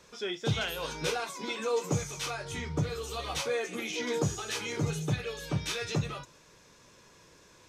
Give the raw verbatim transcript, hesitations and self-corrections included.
所以身上也有。The last meatloaf with a fat tube pedals like a Burberry shoes on the numerous pedals. Legend in my